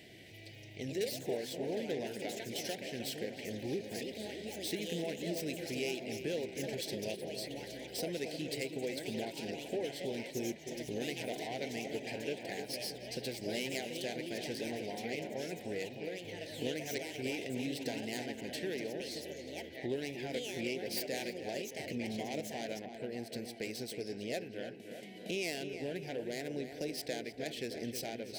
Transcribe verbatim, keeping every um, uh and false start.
In this course, we're going to learn about construction script and blueprint, so you can more easily create and build interesting levels. Some of the key takeaways from watching the course will include learning how to automate repetitive tasks, such as laying out static meshes in a line or in a grid, learning how to create and use dynamic materials, learning how to create a static light that can be modified on a per-instance basis within the editor, and learning how to randomly place static meshes inside of a